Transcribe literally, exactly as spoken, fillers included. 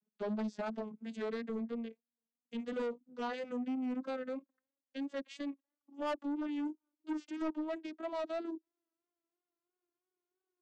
తొంభై శాతం విజయ రేటు ఉంటుంది. ఇందులో గాయం నుండి నీరు కారడం, ఇన్ఫెక్షన్, వాపు మరియు దృష్టిలోపు వంటి ప్రమాదాలు